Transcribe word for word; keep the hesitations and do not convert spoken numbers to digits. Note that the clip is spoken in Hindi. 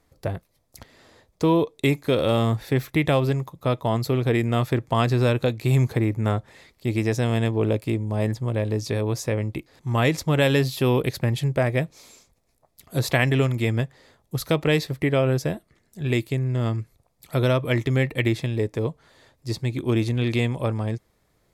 होता है। तो एक फिफ्टी थाउजेंड का कंसोल ख़रीदना, फिर पाँच हज़ार का गेम ख़रीदना, क्योंकि जैसे मैंने बोला कि माइल्स मोरालेस जो है वो सेवेंटी माइल्स मोरालेस जो एक्सपेंशन पैक है, स्टैंड अलोन गेम है, उसका प्राइस फिफ्टी डॉलर्स है। लेकिन अगर आप अल्टीमेट एडिशन लेते हो जिसमें कि ओरिजिनल गेम और माइल्स